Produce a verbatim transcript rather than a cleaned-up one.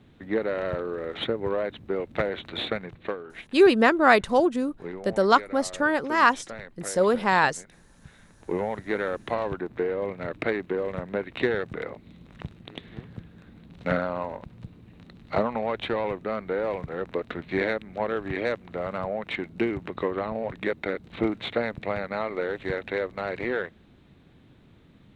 Get our uh, civil rights bill passed the Senate first. You remember I told you that the luck must turn at last, and so it has. We want to get our poverty bill and our pay bill and our Medicare bill. Now, I don't know what y'all have done to Ellender, but if you haven't, whatever you haven't done, I want you to do, because I want to get that food stamp plan out of there if you have to have night hearing.